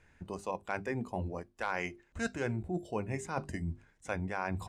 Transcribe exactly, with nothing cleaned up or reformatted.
ตรวจสอบการเต้นของหัวใจเพื่อเตือนผู้คนให้ทราบถึงสัญญาณ